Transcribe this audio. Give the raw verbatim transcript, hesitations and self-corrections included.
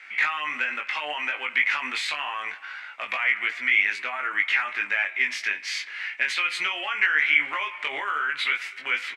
come than the poem that would become the song, Abide With Me. His daughter recounted that instance. And so it's no wonder he wrote the words with, with